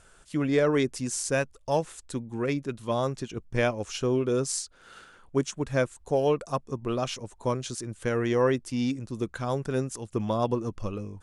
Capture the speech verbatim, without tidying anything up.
peculiarity set off to great advantage a pair of shoulders, which would have called up a blush of conscious inferiority into the countenance of the marble Apollo.